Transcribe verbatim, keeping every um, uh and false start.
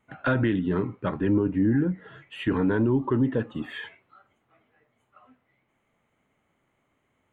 abélien par des modules sur un anneau commutatif.